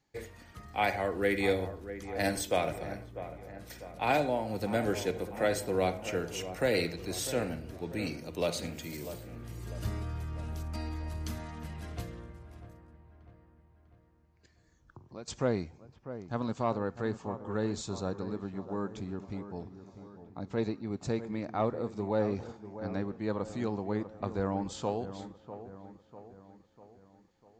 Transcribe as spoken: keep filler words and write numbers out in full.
iHeartRadio, and Spotify. I, along with the membership of Christ the Rock Church, pray that this sermon will be a blessing to you. Let's pray. Heavenly Father, I pray for grace as I deliver your word to your people. I pray that you would take me out of the way and they would be able to feel the weight of their own souls.